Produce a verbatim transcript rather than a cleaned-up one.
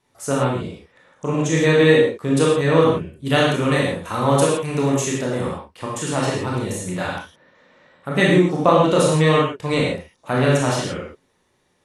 사람이 호르무즈해협에 근접해온 이란 드론의 방어적 행동을 취했다며 격추 사실을 확인했습니다. 한편 미국 국방부도 성명을 통해 관련 사실을